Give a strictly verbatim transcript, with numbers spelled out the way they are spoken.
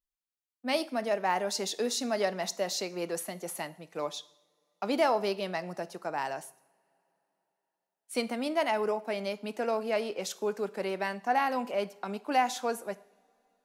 Melyik magyar város és ősi magyar mesterség védőszentje Szent Miklós? A videó végén megmutatjuk a választ. Szinte minden európai nép mitológiai és kultúrkörében találunk egy a Mikuláshoz vagy